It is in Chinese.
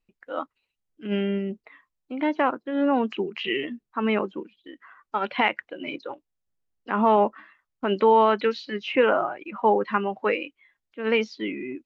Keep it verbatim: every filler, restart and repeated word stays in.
一个，嗯，应该叫就是那种组织，他们有组织呃 tag 的那种，然后很多就是去了以后他们会就类似于